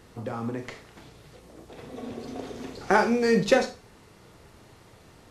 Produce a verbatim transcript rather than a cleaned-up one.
Dominic. Um, just